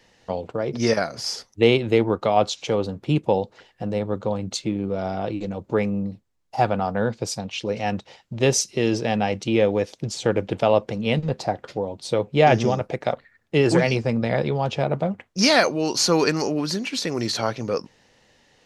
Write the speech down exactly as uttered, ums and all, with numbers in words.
world, right? Yes. They they were God's chosen people, and they were going to uh, you know, bring heaven on earth essentially. And this is an idea with sort of developing in the tech world. So yeah, do you want to pick up? Is there Well, anything there that you want to chat about? yeah. Well, so and what was interesting when he's talking about